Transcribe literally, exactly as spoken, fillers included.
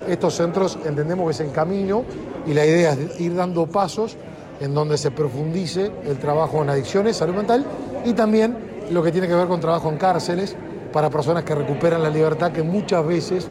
Estos centros entendemos que es en camino y la idea es ir dando pasos en donde se profundice el trabajo en adicciones, salud mental y también lo que tiene que ver con trabajo en cárceles para personas que recuperan la libertad, que muchas veces